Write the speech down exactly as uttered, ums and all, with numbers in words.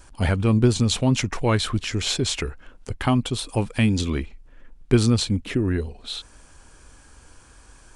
I have done business once or twice with your sister, the Countess of Ainsley. Business in curios.